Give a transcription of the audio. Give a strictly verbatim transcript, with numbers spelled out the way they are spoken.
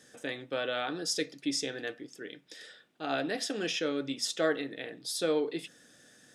thing, but uh, I'm going to stick to P C M and M P three. Uh, next I'm going to show the start and end. So if